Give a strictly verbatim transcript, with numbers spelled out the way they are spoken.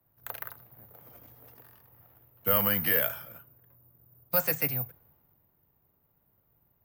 Estamos em guerra. Você seria o